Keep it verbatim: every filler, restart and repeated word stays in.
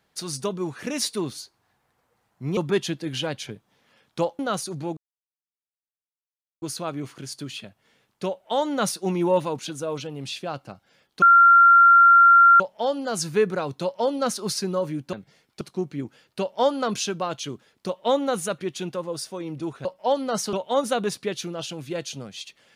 co zdobył Chrystus, nie zdobyczy tych rzeczy. To On nas ubłogosławił w Chrystusie. To On nas umiłował przed założeniem świata. To, to On nas wybrał, to On nas usynowił, to, to odkupił, to On nam przebaczył, to On nas zapieczętował swoim duchem, to On nas, to On zabezpieczył naszą wieczność.